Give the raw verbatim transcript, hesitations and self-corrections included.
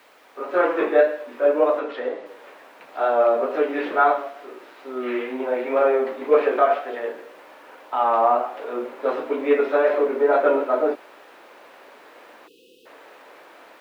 V roce dva tisíce pět tady bylo dvacet tři, a v roce dva tisíce třináct s Jimarem bylo šedesát čtyři. A zase podívejte se jako kdyby na ten, na ten